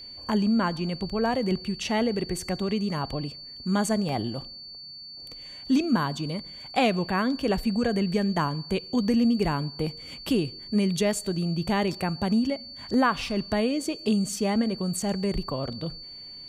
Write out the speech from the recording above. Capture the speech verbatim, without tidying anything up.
all'immagine popolare del più celebre pescatore di Napoli, Masaniello. L'immagine evoca anche la figura del viandante o dell'emigrante che, nel gesto di indicare il campanile, lascia il paese e insieme ne conserva il ricordo.